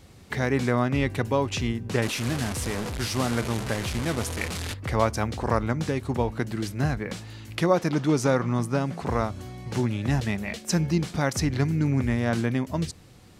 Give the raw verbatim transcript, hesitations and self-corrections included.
کاری لەوانەیە کە باوکی دایکی نەناسێت ژوان لەگەڵ دایکی نەبەستێت کەواتە ئەم کوڕە لەم دایک و باوکە دروست نابێت کەواتە لە دوو هەزار و نۆزدە ئەم کوڕە بوونی نامێنێت چەندین پارچەی لەم نمونەیە لەنێو ئەم